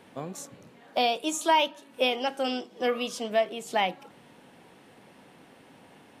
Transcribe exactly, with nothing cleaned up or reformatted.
songs? Uh, it's like, uh, not on Norwegian, but it's like